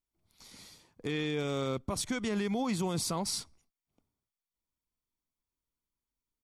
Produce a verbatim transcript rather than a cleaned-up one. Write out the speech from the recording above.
Et euh, parce que bien les mots, ils ont un sens.